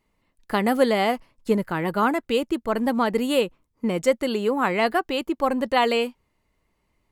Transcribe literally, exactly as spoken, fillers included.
கனவுல எனக்கு அழகான பேத்தி பொறந்த மாதிரியே, நெஜத்திலயும் அழகா பேத்தி பொறந்துட்டாளே...